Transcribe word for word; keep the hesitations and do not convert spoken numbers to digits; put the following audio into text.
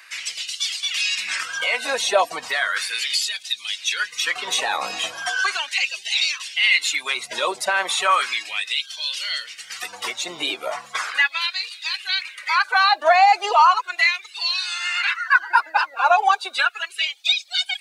Angela Shelf Medeiros has accepted my jerk chicken challenge. We're gonna take them down. And she wastes no time showing me why they call her the Kitchen Diva. Now, Bobby, after I, after I drag you all up and down the floor, I don't want you jumping. I'm saying,